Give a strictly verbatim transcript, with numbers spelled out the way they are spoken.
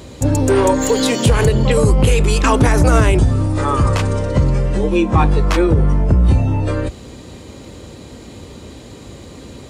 Girl, what you trying to do? K B out past nine. Uh, what we about to do?